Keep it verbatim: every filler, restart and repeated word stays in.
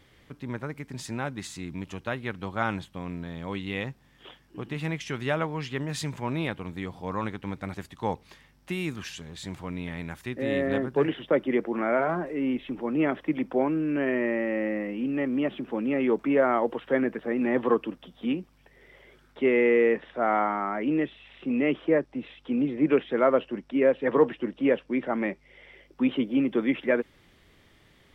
ότι μετά και την συνάντηση Μητσοτάκη-Ερντογάν στον Ο Η Ε, ότι έχει ανοίξει ο διάλογος για μια συμφωνία των δύο χωρών για το μεταναστευτικό. Τι είδους συμφωνία είναι αυτή, τι ε, βλέπετε? Πολύ σωστά, κύριε Πουρναρά. Η συμφωνία αυτή λοιπόν ε, είναι μια συμφωνία η οποία, όπως φαίνεται, θα είναι ευρωτουρκική και θα είναι συνέχεια της κοινής δήλωσης Ελλάδας-Τουρκίας, Ευρώπης-Τουρκίας που, είχαμε, που είχε γίνει το δύο χιλιάδες.